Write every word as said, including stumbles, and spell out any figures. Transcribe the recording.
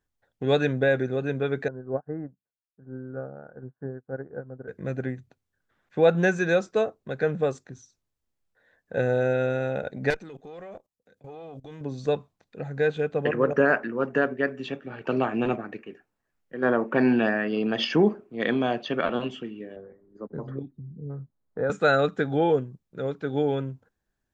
الواد امبابي الواد امبابي كان الوحيد ال- اللي في فريق مدر- مدريد. في واد نزل يا اسطى مكان فاسكيز، آه جات له كورة، هو جون بالظبط، راح جاي شايطها الواد بره. ده الواد ده بجد شكله هيطلع عيننا بعد كده، الا لو كان آه، يا يمشوه يا اما تشابي الونسو ي- يظبطه. يظبط. آه. يا اسطى انا قلت جون، انا قلت جون.